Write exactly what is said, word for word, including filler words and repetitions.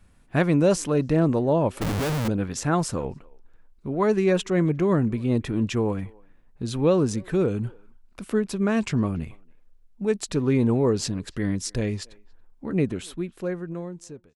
Having thus laid down the law for the betterment of his household, the worthy Estramaduran began to enjoy, as well as he could, the fruits of matrimony, which to Leonora's inexperienced taste were neither sweet-flavored nor insipid.